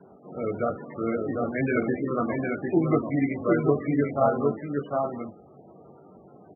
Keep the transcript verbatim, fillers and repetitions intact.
dat am Ende der Unbefriedigungsfall so viele Fragen, so viele Fragen